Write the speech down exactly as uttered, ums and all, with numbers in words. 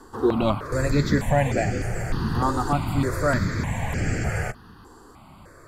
We're gonna get your friend back. We're on the hunt for your friend.